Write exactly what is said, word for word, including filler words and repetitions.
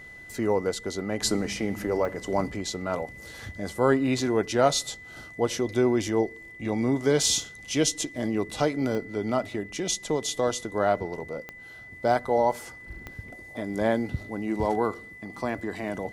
feel of this because it makes the machine feel like it's one piece of metal. And it's very easy to adjust. What you'll do is you'll you'll move this just to, and you'll tighten the, the nut here just till it starts to grab a little bit. Back off, and then when you lower and clamp your handle,